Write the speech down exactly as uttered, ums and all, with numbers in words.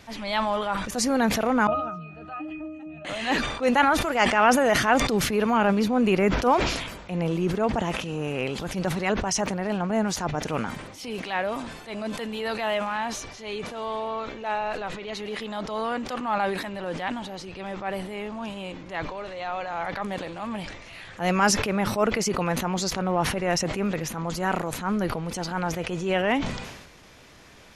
Me llamo Olga. ¿Estás siendo una encerrona, Olga? Sí, total. Bueno, cuéntanos, porque acabas de dejar tu firma ahora mismo en directo en el libro para que el recinto ferial pase a tener el nombre de nuestra patrona. Sí, claro. Tengo entendido que además se hizo, la, la feria se originó todo en torno a la Virgen de los Llanos, así que me parece muy de acorde ahora a cambiarle el nombre. Además, qué mejor que si comenzamos esta nueva feria de septiembre, que estamos ya rozando y con muchas ganas de que llegue,